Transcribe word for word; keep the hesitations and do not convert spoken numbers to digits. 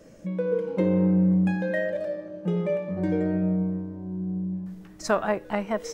So I, I have